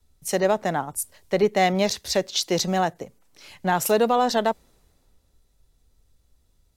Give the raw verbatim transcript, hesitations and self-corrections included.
devatenáct, tedy téměř před čtyřmi lety. Následovala řada